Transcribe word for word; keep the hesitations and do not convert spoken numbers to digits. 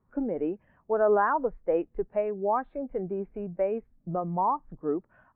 committee would allow the state to pay Washington, D C based the Moss Group